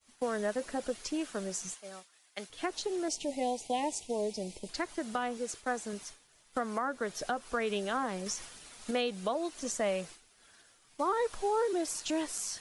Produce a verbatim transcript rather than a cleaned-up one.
for another cup of tea for Missus Hale, and catching Mister Hale's last words and protected by his presence from Margaret's upbraiding eyes, made bold to say, "My poor mistress,